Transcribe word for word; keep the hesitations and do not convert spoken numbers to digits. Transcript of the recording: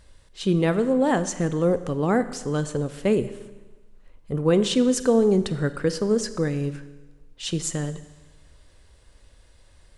She nevertheless had learnt the lark's lesson of faith, and when she was going into her chrysalis grave, she said,